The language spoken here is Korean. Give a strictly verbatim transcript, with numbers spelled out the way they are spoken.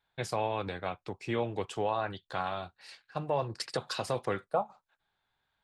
그래서 내가 또 귀여운 거 좋아하니까 한번 직접 가서 볼까?